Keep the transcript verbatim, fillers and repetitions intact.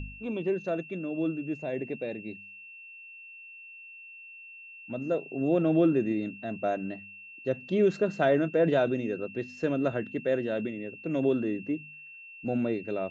कि Mitchell Starc की no ball दी थी साइड के पैर की, मतलब वो नो बॉल दे दी एम्पायर ने, जबकि उसका साइड में पैर जा भी नहीं रहता, पिच से मतलब हट के पैर जा भी नहीं रहता, तो नो बॉल दे दी थी मुंबई के खिलाफ।